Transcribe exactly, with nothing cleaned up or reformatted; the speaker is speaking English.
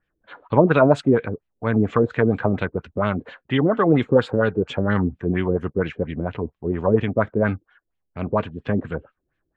I wanted to ask you uh, when you first came in contact with the band, do you remember when you first heard the term the new wave of British heavy metal? Were you writing back then? And what did you think of it?